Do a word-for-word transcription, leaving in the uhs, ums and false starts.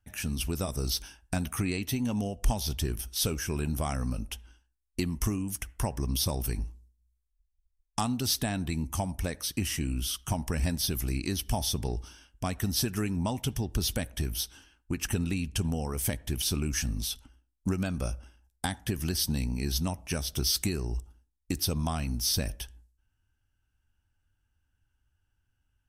connections with others and creating a more positive social environment. Improved problem solving. Understanding complex issues comprehensively is possible by considering multiple perspectives, which can lead to more effective solutions. Remember, active listening is not just a skill, it's a mindset.